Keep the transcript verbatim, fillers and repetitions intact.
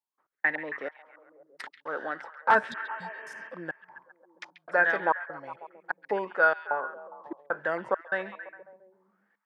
Trying to make it what it once. I th- no, that's no. a no for me. I think uh, people have done something